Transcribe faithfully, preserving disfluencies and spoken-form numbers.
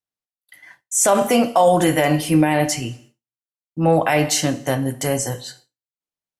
Something older than humanity, more ancient than the desert.